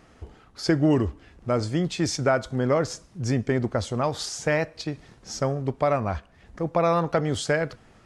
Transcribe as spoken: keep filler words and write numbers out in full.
Seguro. Das vinte cidades com melhor desempenho educacional, sete são do Paraná. Então, o Paraná no caminho certo.